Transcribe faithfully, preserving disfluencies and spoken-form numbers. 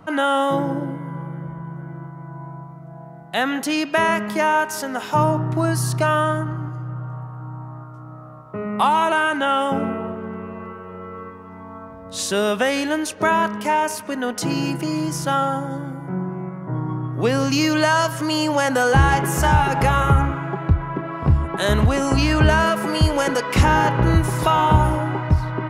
No empty backyards and the hope was gone. All I know, surveillance broadcast with no T Vs on. Will you love me when the lights are gone? And will you love me when the curtain falls?